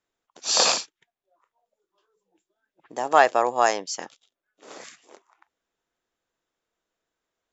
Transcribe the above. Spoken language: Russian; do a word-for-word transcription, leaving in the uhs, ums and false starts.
давай поругаемся